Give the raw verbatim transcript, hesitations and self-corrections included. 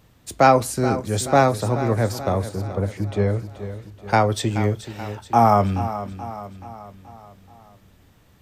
spouses, your spouse, I hope you don't have spouses, but if you do, power to you. Um,